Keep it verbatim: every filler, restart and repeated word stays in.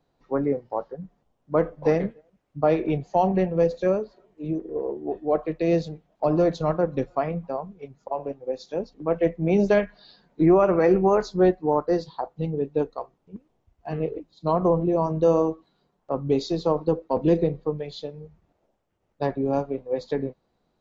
equally important. But then okay. by informed investors, you uh, what it is, although it's not a defined term, informed investors, but it means that you are well versed with what is happening with the company, and it's not only on the uh, basis of the public information that you have invested in.